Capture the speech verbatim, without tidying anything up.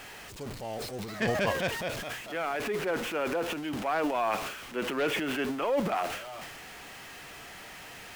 football over the goalpost. Yeah, I think that's uh, that's a new bylaw that the Redskins didn't know about.